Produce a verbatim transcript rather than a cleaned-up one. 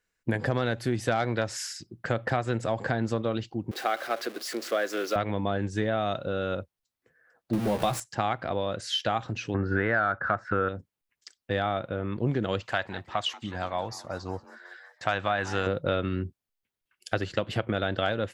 Und dann kann man natürlich sagen, dass Kirk Cousins auch keinen sonderlich guten Tag hatte, beziehungsweise sagen wir mal einen sehr äh, Boomer-Bust-Tag, aber es stachen schon sehr krasse ja, ähm, Ungenauigkeiten im Passspiel heraus. Also teilweise, ähm, also ich glaube, ich habe mir allein drei oder